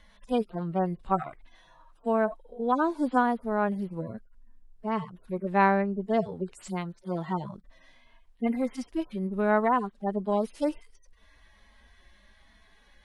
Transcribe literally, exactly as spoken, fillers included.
take on Ben's part, for while his eyes were on his work, Babs were devouring the bill which Sam still held, and her suspicions were aroused by the boy's faces.